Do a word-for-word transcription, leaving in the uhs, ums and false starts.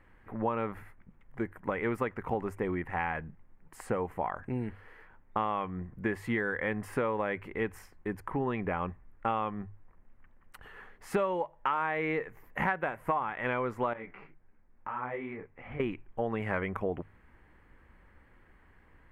one of the like it was like the coldest day we've had so far mm. um, this year, and so like it's it's cooling down. Um, so I had that thought, and I was like, I hate only having cold